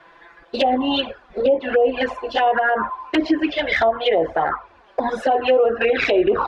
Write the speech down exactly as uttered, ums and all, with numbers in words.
یعنی یه جورایی حس می‌کردم به چیزی که میخوام میرسم. اون سال یه رتبه خیلی